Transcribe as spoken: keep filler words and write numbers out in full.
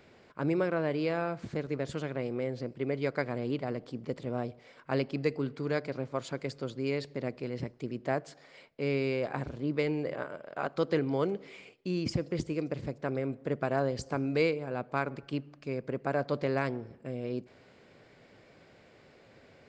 A mi m'agradaria fer diversos agraïments. En primer lloc, agrair a l'equip de treball, a l'equip de cultura que reforça aquests dies per a que les activitats eh, arriben a, a tot el món i sempre estiguen perfectament preparades. També a la part d'equip que prepara tot l'any. Eh,